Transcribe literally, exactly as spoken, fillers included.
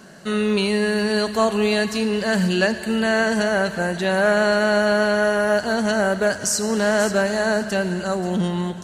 من قرية أهلكناها فجاءها بأسنا بياتا أو هم